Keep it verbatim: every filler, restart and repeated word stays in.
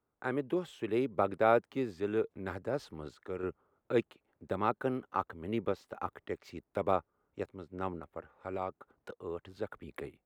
اَمہِ دۄہ سُلیے بغداد کِس ضِلعہٕ نہداہَس منٛز کٔر أکۍ دھماکَن اکھ مِنی بس تہٕ اکھ ٹیکسی تباہ، یَتھ منٛز نَو نفر ہلاک تہٕ ٲٹھ زخمی گٔیہِ۔